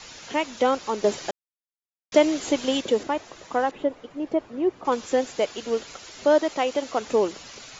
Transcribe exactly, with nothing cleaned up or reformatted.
crack down on the ostensibly to fight corruption ignited new concerns that it would further tighten control.